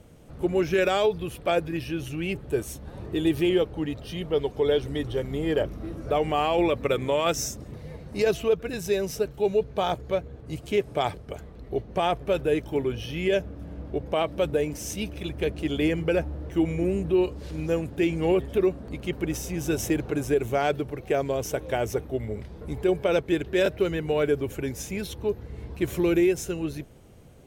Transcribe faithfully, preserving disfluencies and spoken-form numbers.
Como geral dos padres jesuítas, ele veio a Curitiba, no Colégio Medianeira, dar uma aula para nós, e a sua presença como Papa, e que Papa? O Papa da ecologia, o Papa da encíclica que lembra que o mundo não tem outro e que precisa ser preservado porque é a nossa casa comum. Então, para a perpétua memória do Francisco, que floresçam os